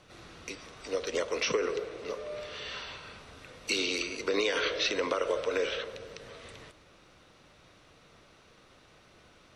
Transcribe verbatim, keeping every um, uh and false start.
y no tenía consuelo, ¿no? Y venía, sin embargo, a poner